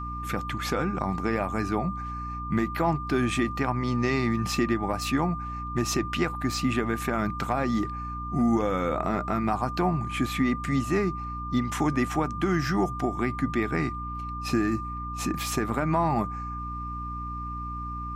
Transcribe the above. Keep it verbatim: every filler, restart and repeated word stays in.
faire tout seul, André a raison. Mais quand j'ai terminé une célébration, mais c'est pire que si j'avais fait un trail ou euh, un, un marathon. Je suis épuisé. Il me faut des fois deux jours pour récupérer. C'est, c'est, c'est vraiment...